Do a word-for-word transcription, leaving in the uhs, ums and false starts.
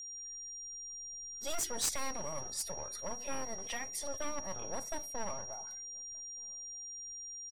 These were standalone stores located in Jacksonville and Elitha, Florida.